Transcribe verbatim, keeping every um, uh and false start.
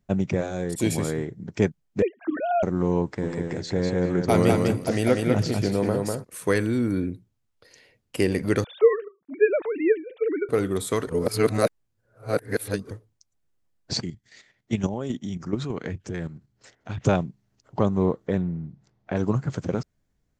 dinámica de Sí, sí, como sí. de que de hacerlo, que de hacerlo y A todo mí, a eso. mí, a mí lo que me Así, impresionó más fue el que el grosor, por el grosor, lo va a hacer una perfecto. sí. Y no, y- incluso este, hasta cuando en hay algunas cafeteras